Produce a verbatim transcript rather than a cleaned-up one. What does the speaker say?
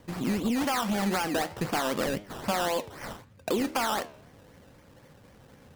you, you need all hands on deck to solve it. So we thought